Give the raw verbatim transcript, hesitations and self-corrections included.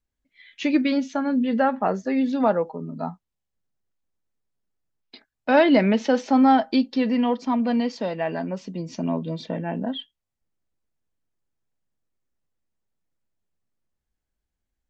Çünkü bir insanın birden fazla yüzü var o konuda. Öyle. Mesela sana ilk girdiğin ortamda ne söylerler? Nasıl bir insan olduğunu söylerler?